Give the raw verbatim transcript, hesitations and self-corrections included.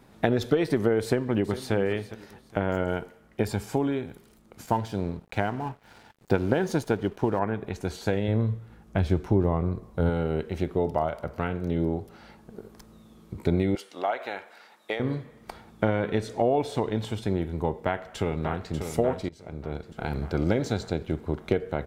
And it's basically very simple. You could say uh, it's a fully function camera. The lenses that you put on it is the same as you put on uh, if you go buy a brand new, the newest Leica M. Uh, it's also interesting. You can go back to the nineteen forties and the, and the lenses that you could get back